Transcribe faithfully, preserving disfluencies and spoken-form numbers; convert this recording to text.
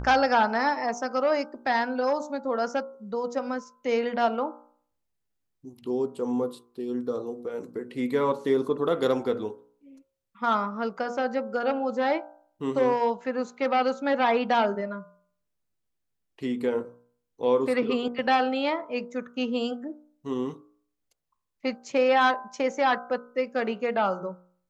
का लगाना है। ऐसा करो, एक पैन लो, उसमें थोड़ा सा दो चम्मच तेल डालो। दो चम्मच तेल डालो पैन पे, ठीक है। और तेल को थोड़ा गर्म कर लूं? हाँ, हल्का सा जब गर्म हो जाए हम्म हम्म। तो फिर उसके बाद उसमें राई डाल देना। ठीक है। और फिर उसके बाद? हींग डालनी है, एक चुटकी हींग। हम्म। फिर छह आठ छह से आठ पत्ते कड़ी के डाल दो।